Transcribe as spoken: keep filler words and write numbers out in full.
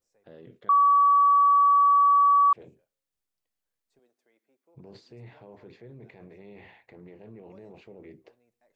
فيلم. بصي هو في الفيلم كان ايه كان بيغني اغنيه مشهوره جدا.